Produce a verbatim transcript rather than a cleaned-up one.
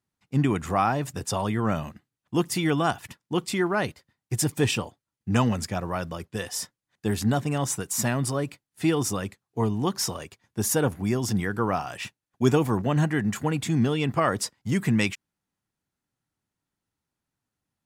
into a drive that's all your own. Look to your left. Look to your right. It's official. No one's got a ride like this. There's nothing else that sounds like, feels like, or looks like the set of wheels in your garage. With over one hundred twenty-two million parts, you can make